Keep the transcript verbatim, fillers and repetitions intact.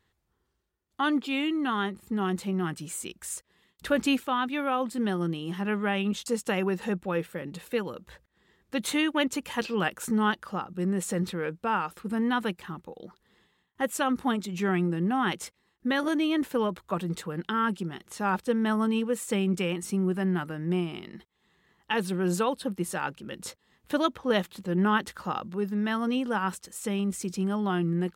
On June ninth, nineteen ninety-six, twenty-five-year-old Melanie had arranged to stay with her boyfriend, Philip. The two went to Cadillac's nightclub in the centre of Bath with another couple. At some point during the night, Melanie and Philip got into an argument after Melanie was seen dancing with another man. As a result of this argument, Philip left the nightclub with Melanie last seen sitting alone in the